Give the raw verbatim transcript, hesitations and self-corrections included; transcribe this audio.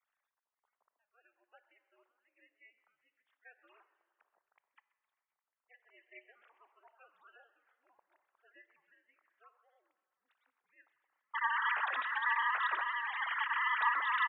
Agora eu vou bater todos os ingredientes no liquidificador. Essa receita eu não vou colocar os morangos. Vou fazer simplesmente só com os sucos mesmo.